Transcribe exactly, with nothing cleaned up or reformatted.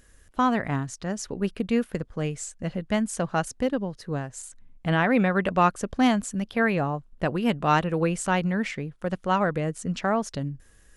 Father asked us what we could do for the place that had been so hospitable to us, and I remembered a box of plants in the carryall that we had bought at a wayside nursery for the flower beds in Charleston.